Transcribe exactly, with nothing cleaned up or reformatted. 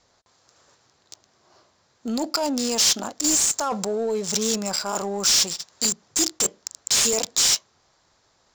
ну конечно и с тобой время хороший и ticket керчь